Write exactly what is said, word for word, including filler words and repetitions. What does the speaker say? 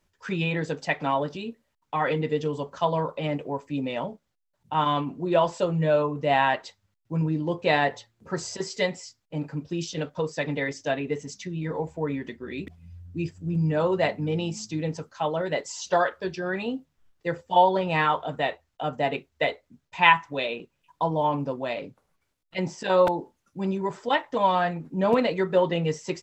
creators of technology are individuals of color and or female. Um, we also know that when we look at persistence and completion of post-secondary study, this is two-year or four-year degree, we we know that many students of color that start the journey, they're falling out of that of that that pathway along the way. And so when you reflect on knowing that your building is six